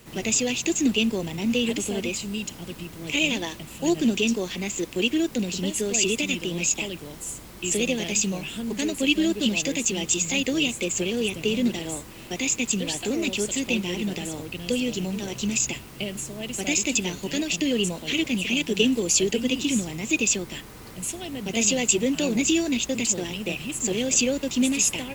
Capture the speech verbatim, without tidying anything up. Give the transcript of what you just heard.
私は一つの言語を学んでいるところです。彼らは多くの言語を話すポリグロットの秘密を知りたがっていました。それで私も、他のポリグロットの人たちは実際どうやってそれをやっているのだろう、私たちにはどんな共通点があるのだろう、という疑問が湧きました。私たちが他の人よりもはるかに早く言語を習得できるのはなぜでしょうか。私は自分と同じような人たちと会って、それを知ろうと決めました。